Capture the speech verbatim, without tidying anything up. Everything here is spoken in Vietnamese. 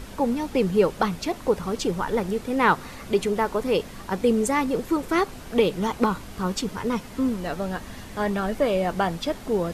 cùng nhau tìm hiểu bản chất của thói trì hoãn là như thế nào để chúng ta có thể à, tìm ra những phương pháp để loại bỏ thói trì hoãn này. Ừ, dạ vâng ạ. À, nói về bản chất của